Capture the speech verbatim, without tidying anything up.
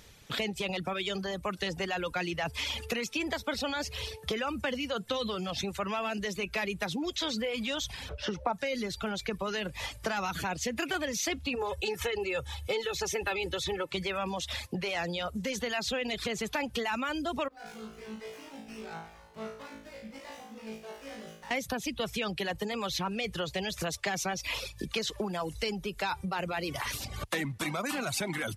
urgencia en el pabellón de deportes de la localidad. trescientas personas que lo han perdido todo, nos informaban desde Cáritas, muchos de ellos sus papeles con los que poder trabajar. Se trata del séptimo incendio en los asentamientos en lo que llevamos de año. Desde las O N G se están clamando por a esta situación que la tenemos a metros de nuestras casas y que es una auténtica barbaridad. En primavera la sangre al